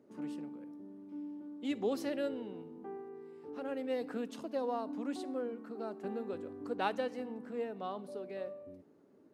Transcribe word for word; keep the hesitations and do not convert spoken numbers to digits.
부르시는 거예요. 이 모세는 하나님의 그 초대와 부르심을 그가 듣는 거죠. 그 낮아진 그의 마음속에